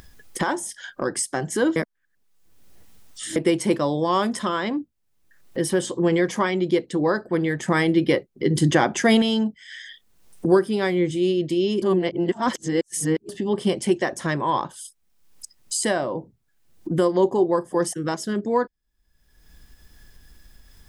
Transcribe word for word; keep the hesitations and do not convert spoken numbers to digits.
Tests are expensive. They take a long time, especially when you're trying to get to work, when you're trying to get into job training, working on your G E D. People can't take that time off. So the local workforce investment board